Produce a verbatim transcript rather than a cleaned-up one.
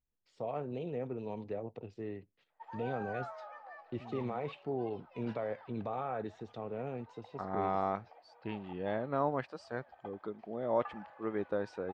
Só nem lembro o nome dela, para ser bem honesto. E fiquei Uhum. mais, tipo, em bar, em bares, restaurantes, essas coisas. Ah, entendi. É, não, mas tá certo. O Cancún é ótimo pra aproveitar essa